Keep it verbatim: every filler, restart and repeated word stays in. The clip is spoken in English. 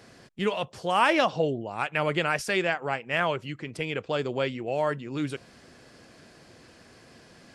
you know, apply a whole lot. Now, again, I say that right now, if you continue to play the way you are and you lose a